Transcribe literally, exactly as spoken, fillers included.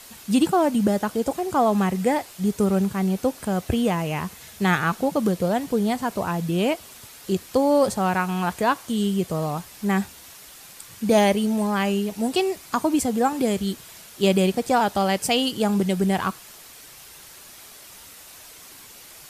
Jadi kalau di Batak itu kan kalau marga diturunkan itu ke pria ya. Nah aku kebetulan punya satu adik itu seorang laki-laki gitu loh. Nah dari mulai mungkin aku bisa bilang dari ya dari kecil atau let's say yang benar-benar aku